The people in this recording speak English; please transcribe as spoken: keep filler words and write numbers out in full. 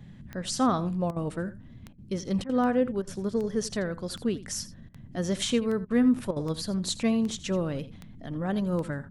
Her song, moreover, is interlarded with little hysterical squeaks, as if she were brimful of some strange joy and running over.